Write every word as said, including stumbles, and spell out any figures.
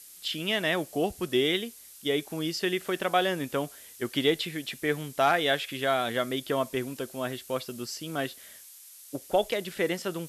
tinha, né, o corpo dele, e aí com isso ele foi trabalhando. Então, eu queria te, te perguntar, e acho que já, já meio que é uma pergunta com a resposta do sim, mas o, qual que é a diferença de um